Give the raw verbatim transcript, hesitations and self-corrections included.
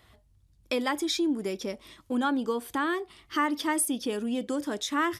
علتش این بوده که اونا میگفتن هر کسی که روی دو تا چرخ